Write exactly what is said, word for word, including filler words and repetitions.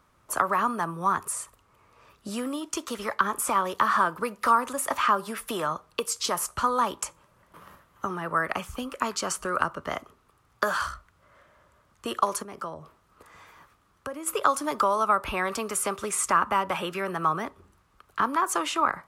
around them once. You need to give your Aunt Sally a hug regardless of how you feel. It's just polite. Oh my word, I think I just threw up a bit. Ugh. The ultimate goal. But is the ultimate goal of our parenting to simply stop bad behavior in the moment? I'm not so sure.